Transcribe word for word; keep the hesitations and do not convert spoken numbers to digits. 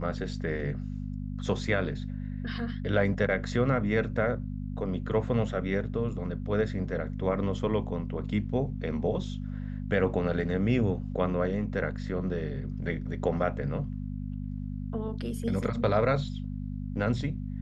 más este, sociales. Ajá. La interacción abierta con micrófonos abiertos donde puedes interactuar no solo con tu equipo en voz, pero con el enemigo cuando haya interacción de, de, de combate, ¿no? Ok, sí, En sí. otras palabras, Nancy,